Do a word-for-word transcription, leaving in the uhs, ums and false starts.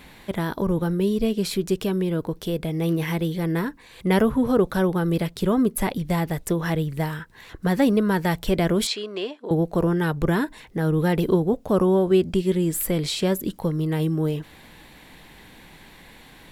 ũrũgamĩire gĩcunjĩ kĩa mĩrongo kenda na inya harĩ igana na rũhuho rũkarũgamĩra kilomita ithathatũ harĩ ithaa. Mathaa-inĩ ma thaa kenda rũcinĩ ũgũkorwo na mbura na ũrugarĩ ũgũkorwo wĩ degrees Celsius ikũmi na ĩmwe.